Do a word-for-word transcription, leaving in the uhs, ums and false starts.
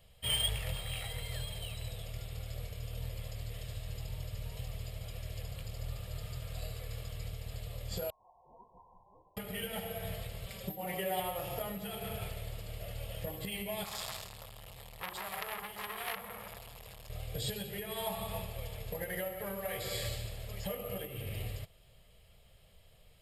So, computer, we want to get our thumbs up from Team Boss. As soon as we are, we're going to go for a race. Hopefully.